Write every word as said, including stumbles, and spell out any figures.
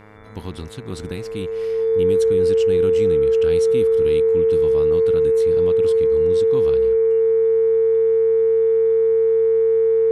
pochodzącego z gdańskiej niemieckojęzycznej rodziny mieszczańskiej, w której kultywowano tradycję amatorskiego muzykowania.